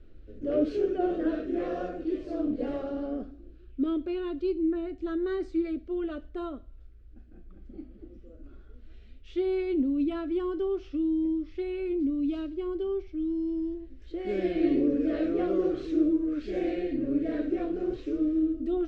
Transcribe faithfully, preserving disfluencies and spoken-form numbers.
Mon père a dit de mettre la main sur l'épaule à temps. Chez nous, y a viande au chou, chez nous, y a viande au chou. Chez nous, y a viande au chou, chez nous, y a viande au chou.